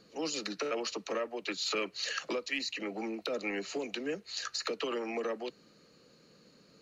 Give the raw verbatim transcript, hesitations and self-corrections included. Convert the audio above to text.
нужно для того, чтобы поработать с латвийскими гуманитарными фондами, с которыми мы работаем.